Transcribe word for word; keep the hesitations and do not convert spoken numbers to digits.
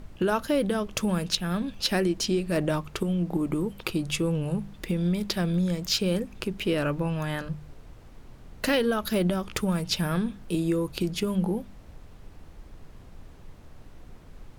Loke dog tuacham, chalitie ga dog tungudu, kijungu, pimita mia chiel, kipiera bongwen. Kai loke dog tuacham, iyo kijungu,